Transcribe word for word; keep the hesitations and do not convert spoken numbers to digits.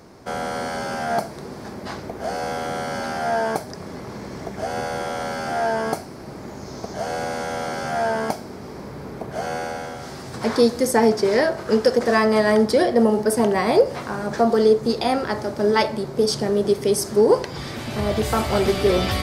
Okey, itu sahaja untuk keterangan lanjut dan memberi pesanan. Uh, Puan boleh P M ataupun like di page kami di Facebook uh, di Pump on the Go.